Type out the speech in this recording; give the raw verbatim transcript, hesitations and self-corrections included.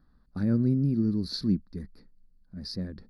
"I only need a little sleep, Dick," I said.